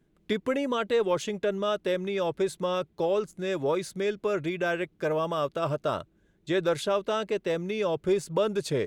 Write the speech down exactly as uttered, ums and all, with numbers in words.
ટિપ્પણી માટે વોશિંગ્ટનમાં તેમની ઓફિસમાં કૉલ્સને વૉઇસમેઇલ પર રિડાયરેક્ટ કરવામાં આવતાં હતાં, જે દર્શાવતાં કે તેમની ઓફિસ બંધ છે.